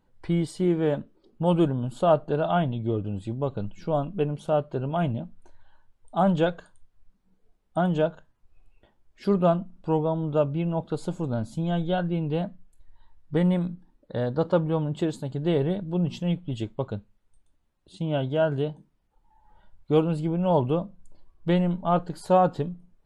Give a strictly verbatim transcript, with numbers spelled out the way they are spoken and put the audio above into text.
P C ve modülümün saatleri aynı gördüğünüz gibi. Bakın şu an benim saatlerim aynı. Ancak ancak şuradan programımda bir nokta sıfırdan sinyal geldiğinde benim e, data bloğumun içerisindeki değeri bunun içine yükleyecek. Bakın sinyal geldi. Gördüğünüz gibi ne oldu? Benim artık saatim